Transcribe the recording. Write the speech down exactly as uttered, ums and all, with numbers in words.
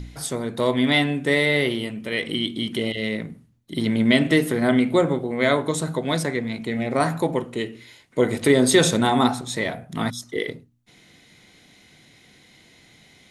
sobre todo mi mente y, entre, y, y que y mi mente frenar mi cuerpo, porque hago cosas como esa que me, que me rasco porque, porque estoy ansioso, nada más. O sea, no es que...